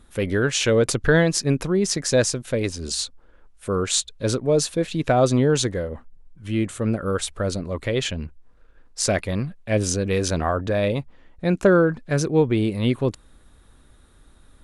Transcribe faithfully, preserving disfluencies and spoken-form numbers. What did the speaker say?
figures show its appearance in three successive phases. First, as it was fifty thousand years ago, viewed from the Earth's present location. Second, as it is in our day. And third, as it will be in equal